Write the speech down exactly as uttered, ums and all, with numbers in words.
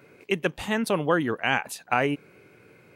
It depends on where you're at. I